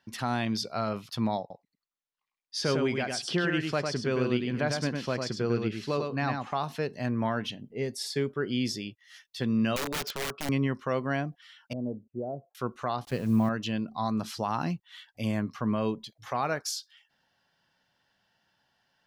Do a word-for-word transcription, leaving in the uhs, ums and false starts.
times of tumult. So, so we, we got, got security, flexibility, flexibility investment, investment flexibility, float, now, now profit and margin. It's super easy to know what's working in your program and adjust for profit and margin on the fly and promote products